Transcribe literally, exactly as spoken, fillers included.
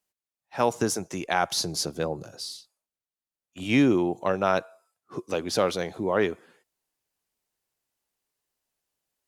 health isn't the absence of illness. You are not, like we started saying, who are you?